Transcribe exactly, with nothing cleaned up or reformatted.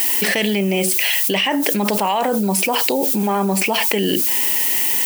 الخير للناس لحد ما تتعارض مصلحته مع مصلحة